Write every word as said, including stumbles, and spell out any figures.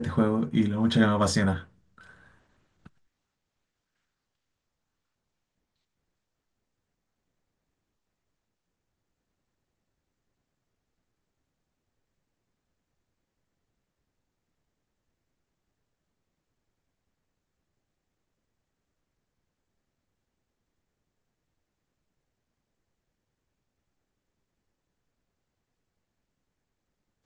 este juego y lo mucho que me apasiona.